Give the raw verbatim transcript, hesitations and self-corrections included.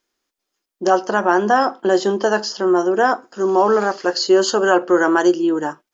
D'altra banda, la Junta d'Extremadura promou la reflexió sobre el programari lliure.